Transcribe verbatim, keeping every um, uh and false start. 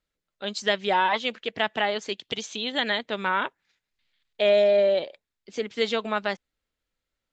antes da viagem, porque pra praia eu sei que precisa, né, tomar. É, se ele precisa de alguma